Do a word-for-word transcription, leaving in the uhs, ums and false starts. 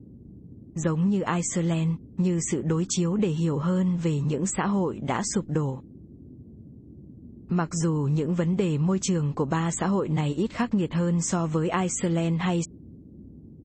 Giống như Iceland, như sự đối chiếu để hiểu hơn về những xã hội đã sụp đổ. Mặc dù những vấn đề môi trường của ba xã hội này ít khắc nghiệt hơn so với Iceland hay